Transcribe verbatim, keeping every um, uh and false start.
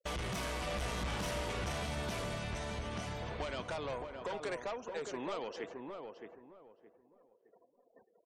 Bueno, Carlos, Concrete House es un nuevo, sí, es un nuevo, sí, es un nuevo, sí.